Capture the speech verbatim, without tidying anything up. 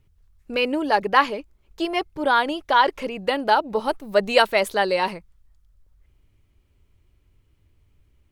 ਮੈਨੂੰ ਲੱਗਦਾ ਹੈ ਕੀ ਮੈਂ ਪੁਰਾਣੀ ਕਾਰ ਖ਼ਰੀਦਣ ਦਾ ਬਹੁਤ ਵਧੀਆ ਫੈਸਲਾ ਲਿਆ ਹੈ।